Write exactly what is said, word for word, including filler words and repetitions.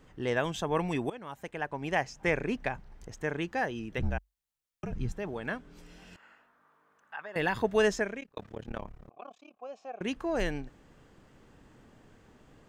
le da un sabor muy bueno, hace que la comida esté rica, esté rica y tenga sabor y esté buena. A ver, ¿el ajo puede ser rico? Pues no. Bueno, sí, puede ser rico en...